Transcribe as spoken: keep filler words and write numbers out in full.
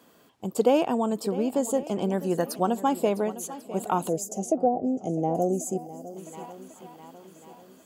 And today I wanted to revisit an interview that's one of my favorites with authors Tessa Gratton and Natalie C.